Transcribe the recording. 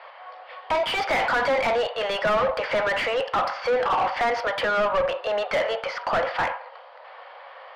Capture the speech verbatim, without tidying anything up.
Entries that contain any illegal, defamatory, obscene, or offense material will be immediately disqualified.